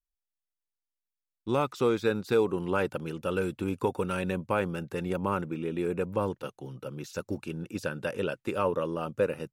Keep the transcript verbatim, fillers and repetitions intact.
Laaksoisen seudun laitamilta löytyi kokonainen paimenten ja maanviljelijöiden valtakunta, missä kukin isäntä elätti aurallaan perhettä